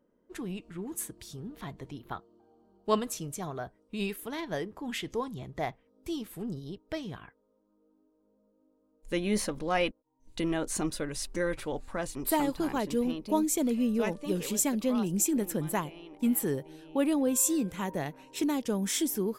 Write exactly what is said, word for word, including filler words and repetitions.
住于如此平凡的地方。我们请教了与弗莱文共事多年的蒂芙尼·贝尔。The use of light denotes some sort of spiritual presence. 在绘画中，光线的运用有时象征灵性的存在，因此我认为吸引他的是那种世俗